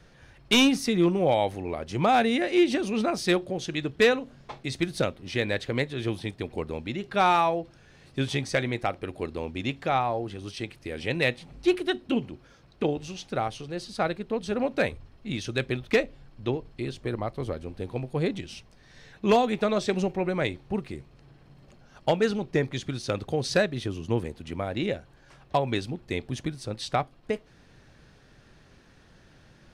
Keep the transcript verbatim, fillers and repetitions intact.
inseriu no óvulo lá de Maria e Jesus nasceu concebido pelo Espírito Santo. Geneticamente, Jesus tinha que ter um cordão umbilical, Jesus tinha que ser alimentado pelo cordão umbilical, Jesus tinha que ter a genética, tinha que ter tudo. Todos os traços necessários que todo ser humano tem. E isso depende do quê? Do espermatozoide. Não tem como correr disso. Logo, então, nós temos um problema aí. Por quê? Ao mesmo tempo que o Espírito Santo concebe Jesus no ventre de Maria, ao mesmo tempo o Espírito Santo está pecando.